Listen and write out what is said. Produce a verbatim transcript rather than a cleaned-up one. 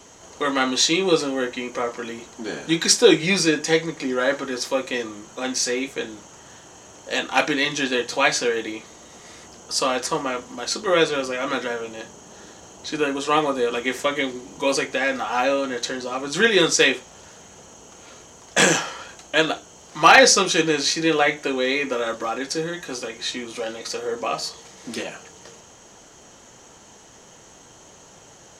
where my machine wasn't working properly. Yeah. You could still use it technically, right? But it's fucking unsafe, and and I've been injured there twice already. So I told my, my supervisor, I was like, I'm not driving it. She's like, what's wrong with it? Like, it fucking goes like that in the aisle and it turns off. It's really unsafe. And my assumption is she didn't like the way that I brought it to her because, like, she was right next to her boss. Yeah.